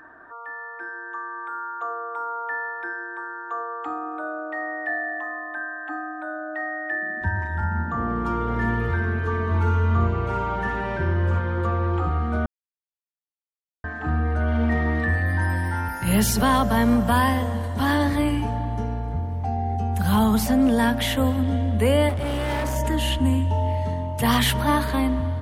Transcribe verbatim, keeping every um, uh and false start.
Es war beim Ball Paris, draußen lag schon der erste Schnee, da sprach ein